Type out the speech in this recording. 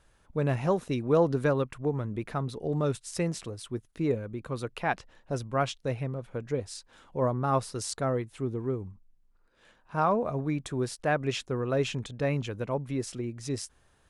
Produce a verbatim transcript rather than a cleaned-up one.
When a healthy, well-developed woman becomes almost senseless with fear because a cat has brushed the hem of her dress or a mouse has scurried through the room. How are we to establish the relation to danger that obviously exists